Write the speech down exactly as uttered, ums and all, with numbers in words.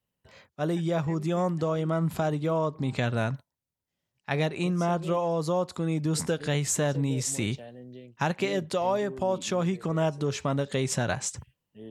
ولی یهودیان دائما فریاد می‌کردند اگر این مرد را آزاد کنی دوست قیصر نیستی. هر که ادعای پادشاهی کند دشمن قیصر است.